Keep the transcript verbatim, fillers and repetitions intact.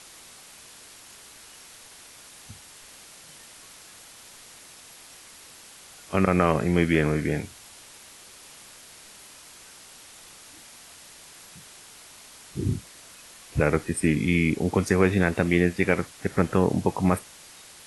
Oh, no, no, y muy bien, muy bien. Claro que sí. Y un consejo adicional también es llegar de pronto un poco más